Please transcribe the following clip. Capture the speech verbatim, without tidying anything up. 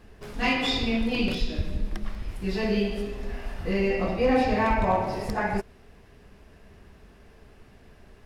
Najprzyjemniejszy, jeżeli y, odbiera się raport z tak